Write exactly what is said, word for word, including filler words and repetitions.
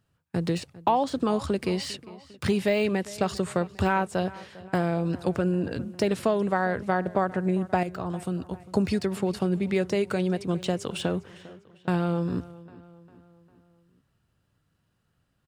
Dus als het mogelijk is, privé met het slachtoffer praten. Um, op een telefoon waar, waar de partner er niet bij kan. Of een op computer bijvoorbeeld van de bibliotheek kan je met iemand chatten of zo. Um,